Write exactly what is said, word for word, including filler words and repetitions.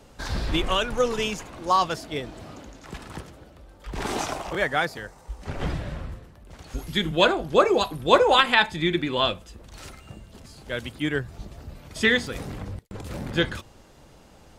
The unreleased lava skin. Oh, we got guys here. Dude, what do, what do I what do I have to do to be loved? You gotta be cuter. Seriously. Dec